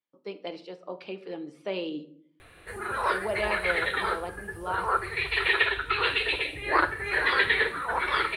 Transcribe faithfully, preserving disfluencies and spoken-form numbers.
think that it's just okay for them to say whatever, you know, like we've lost.